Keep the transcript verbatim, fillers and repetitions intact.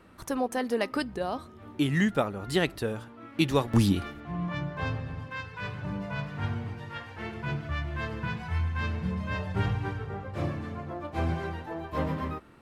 départementale de la Côte d'Or, et lu par leur directeur, Édouard Bouillet.